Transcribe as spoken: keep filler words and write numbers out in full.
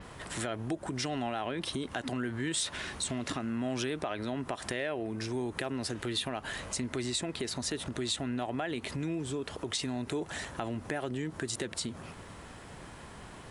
Vous verrez beaucoup de gens dans la rue qui attendent le bus, sont en train de manger par exemple par terre ou de jouer aux cartes dans cette position-là. C'est une position qui est censée être une position normale et que nous autres occidentaux avons perdu petit à petit.